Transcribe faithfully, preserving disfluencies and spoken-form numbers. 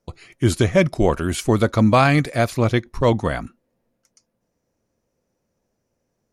is the headquarters for the combined athletic program.